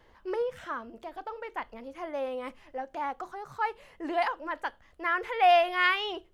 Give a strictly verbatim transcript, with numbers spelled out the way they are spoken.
ไม่ขำแกก็ต้องไปจัดงานที่ทะเลไงแล้วแกก็ค่อยๆเลื้อยออกมาจากน้ำทะเลไง